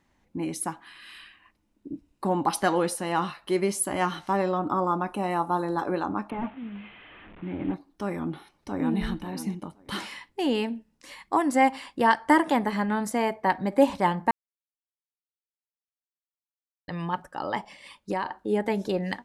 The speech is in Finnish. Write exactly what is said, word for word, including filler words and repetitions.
niissä kompasteluissa ja kivissä ja välillä on alamäkeä ja välillä ylämäkeä. Mm. Niin toi on, toi on mm. ihan täysin totta. Niin, on se. Ja tärkeintähän on se, että me tehdään matkalle. Ja jotenkin